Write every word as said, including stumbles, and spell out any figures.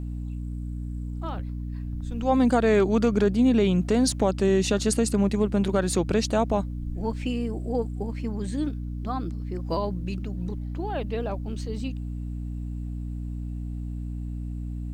Are. Sunt oameni care udă grădinile intens, poate și acesta este motivul pentru care se oprește apa? O fi, o, o fi uzând, Doamne, o fi ca o butoaie de alea, cum se zice.